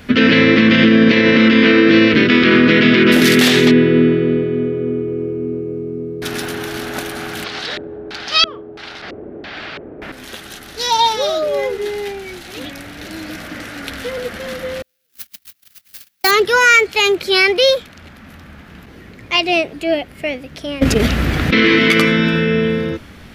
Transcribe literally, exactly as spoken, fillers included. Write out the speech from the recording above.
Don't you want some candy? I didn't do it for the candy.